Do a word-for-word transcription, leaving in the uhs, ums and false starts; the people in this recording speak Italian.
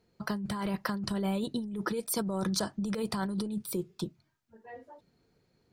a cantare accanto a lei in Lucrezia Borgia di Gaetano Donizetti.